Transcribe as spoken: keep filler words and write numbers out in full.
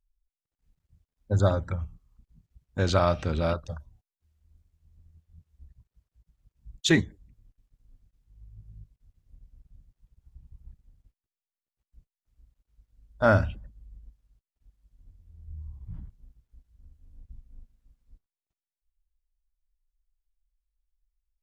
Esatto, esatto, esatto. Sì, eh,